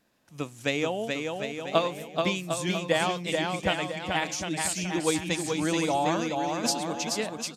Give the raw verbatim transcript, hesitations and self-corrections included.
the veil, the veil, veil of, of being of zoomed out, and you can kind of actually see the way things really are. This is what you get.